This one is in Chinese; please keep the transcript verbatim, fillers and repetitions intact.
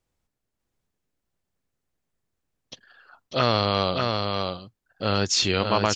呃呃，企鹅妈妈